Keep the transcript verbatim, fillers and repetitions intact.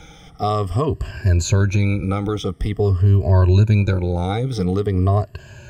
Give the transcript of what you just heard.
of hope and surging numbers of people who are living their lives and living not